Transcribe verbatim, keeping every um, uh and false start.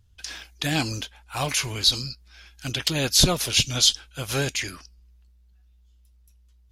damned altruism and declared selfishness a virtue.